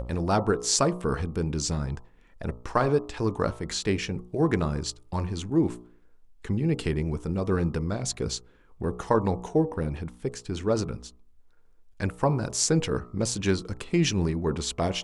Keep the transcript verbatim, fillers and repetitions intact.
An elaborate cipher had been designed and a private telegraphic station organized on his roof, communicating with another in Damascus, where Cardinal Corkran had fixed his residence. And from that center, messages occasionally were dispatched